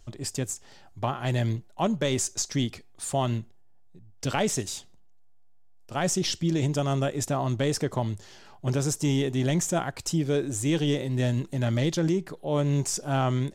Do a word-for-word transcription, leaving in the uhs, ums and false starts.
und ist jetzt bei einem On-Base-Streak von dreißig. dreißig Spiele hintereinander ist er on Base gekommen. Und das ist die, die längste aktive Serie in, den, in der Major League. Und ähm,